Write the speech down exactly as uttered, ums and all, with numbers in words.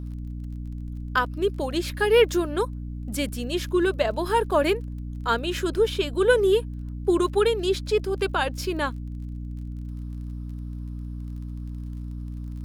আপনি পরিষ্কারের জন্য যে জিনিসগুলো ব্যবহার করেন আমি শুধু সেগুলো নিয়ে পুরোপুরি নিশ্চিত হতে পারছি না।